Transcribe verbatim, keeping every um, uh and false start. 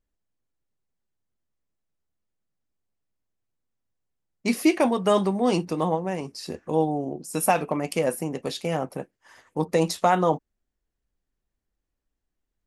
E fica mudando muito normalmente? Ou você sabe como é que é assim depois que entra? Ou tem tipo, ah, não.